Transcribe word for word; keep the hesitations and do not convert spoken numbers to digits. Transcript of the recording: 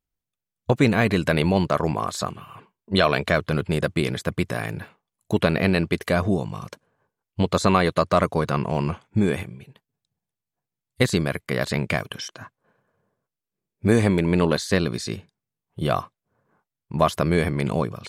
Opin äidiltäni monta rumaa sanaa, ja olen käyttänyt niitä pienestä pitäen, kuten ennen pitkää huomaat, mutta sana, jota tarkoitan, on myöhemmin. Esimerkkejä sen käytöstä. Myöhemmin minulle selvisi, ja vasta myöhemmin oivalsin.